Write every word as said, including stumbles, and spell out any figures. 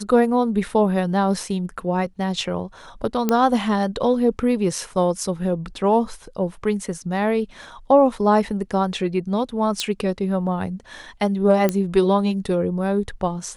going on before her now seemed quite natural, but on the other hand, all her previous thoughts of her betrothed, of Princess Mary, or of life in the country did not once recur to her mind, and were as if belonging to a remote past.